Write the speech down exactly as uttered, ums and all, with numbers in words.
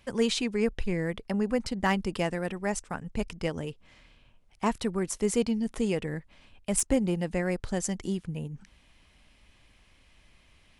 Presently she reappeared, and we went to dine together at a restaurant in Piccadilly, afterwards visiting the theatre and spending a very pleasant evening.